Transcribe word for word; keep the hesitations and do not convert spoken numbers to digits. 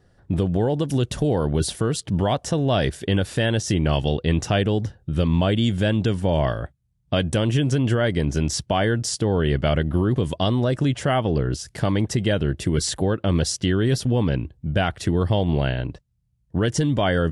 The world of Latour was first brought to life in a fantasy novel entitled The Mighty Vendavar, a Dungeons and Dragons-inspired story about a group of unlikely travelers coming together to escort a mysterious woman back to her homeland. Written by our